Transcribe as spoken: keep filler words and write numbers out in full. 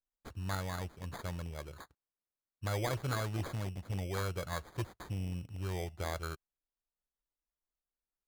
my life, and so many others. My wife and I recently became aware that our fifteen-year-old daughter